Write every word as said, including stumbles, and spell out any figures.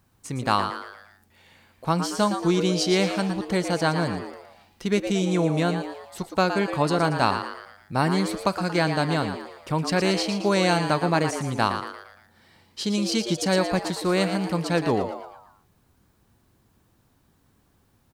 있습니다. 광시성 구일인시의 한 호텔 사장은 티베트인이 오면 숙박을 거절한다. 만일 숙박하게 한다면 경찰에 신고해야 한다고 말했습니다. 신흥시 기차역 파출소의 한 경찰도